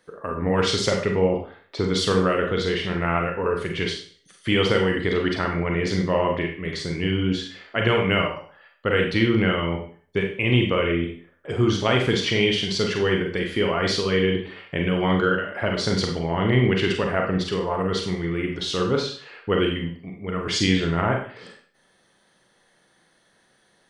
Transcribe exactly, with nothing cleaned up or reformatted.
are more susceptible to this sort of radicalization or not, or if it just feels that way because every time one is involved, it makes the news. I don't know. But I do know that anybody whose life has changed in such a way that they feel isolated and no longer have a sense of belonging, which is what happens to a lot of us when we leave the service, whether you went overseas or not,